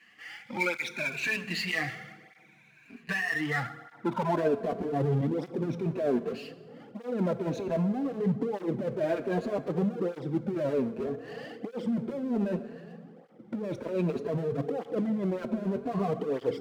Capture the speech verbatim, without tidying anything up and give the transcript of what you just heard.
olevista syntisiä, vääriä, jotka murentaa pyhähengen, ja sitten myöskin käytös. Molemmat on siinä molemmin puolin tätä, älkää saattako murheisikin pyhähenkeä. Jos me puhumme pyhästä hengestä muuta, kohta minemme ja puhumme pahaa toisesta.